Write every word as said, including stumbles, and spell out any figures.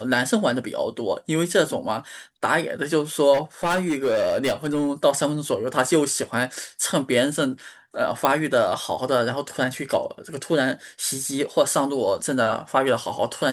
男生玩的比较多，因为这种嘛，打野的就是说发育个两分钟到三分钟左右，他就喜欢趁别人正呃发育的好好的，然后突然去搞这个突然袭击或上路正在发育的好好，突然